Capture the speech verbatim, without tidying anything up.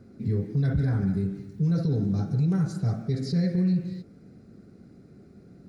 Una piramide, una tomba rimasta per secoli